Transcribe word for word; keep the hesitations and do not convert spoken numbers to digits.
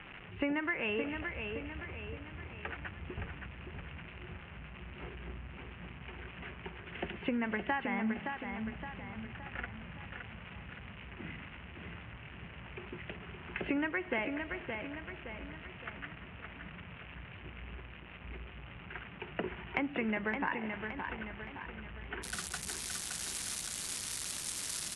String number eight. String number eight. String number eight. String number seven. String number seven. String number seven. String number six. String number six. String number six. And string number five. And string number five.